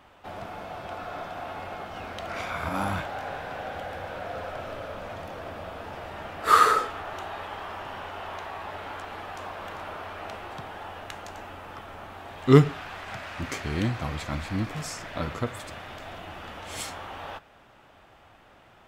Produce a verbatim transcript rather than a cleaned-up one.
Äh? Okay, da habe ich gar nicht hingepasst. Also köpft.